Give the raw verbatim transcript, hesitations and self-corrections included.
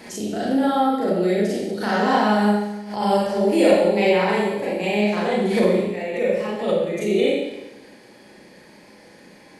Chị vẫn, ơ, kiểu, người yêu chị cũng khá là, ờ, thấu hiểu, ngày nào anh ấy cũng phải nghe khá là nhiều những cái, kiểu, than thở từ chị ấy.